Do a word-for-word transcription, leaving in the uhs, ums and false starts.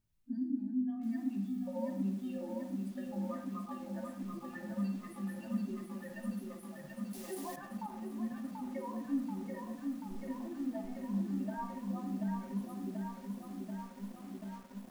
Uhum, não, realmente, realmente, eu super concordo com a sua orientação, é muito essencial, muito essencial, muito essencial. Eu vou dar conta, eu vou dar conta, eu vou dar conta, eu vou dar conta, eu vou dar conta, eu vou dar conta, eu vou dar conta, eu vou dar conta, eu vou dar conta, eu vou dar conta, eu vou dar conta, eu vou dar conta,